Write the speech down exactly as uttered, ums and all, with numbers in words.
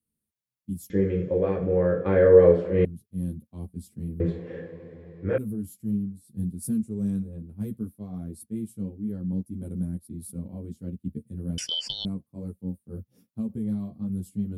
be streaming a lot more I R L streams and Office streams, Metaverse streams, and Decentraland and Hyperfi, Spatial. We are multi-meta maxis, so always try to keep it interesting, out colorful for helping out on the stream.